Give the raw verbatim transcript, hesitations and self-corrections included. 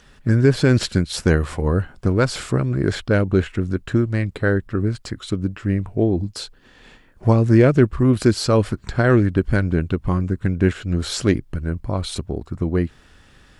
In this instance, therefore, the less firmly established of the two main characteristics of the dream holds, while the other proves itself entirely dependent upon the condition of sleep and impossible to the wake.